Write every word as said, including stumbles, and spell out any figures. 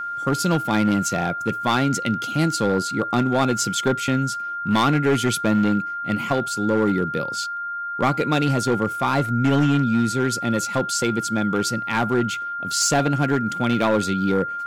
personal finance app that finds and cancels your unwanted subscriptions, monitors your spending, and helps lower your bills. Rocket Money has over five million users and has helped save its members an average of seven hundred twenty dollars a year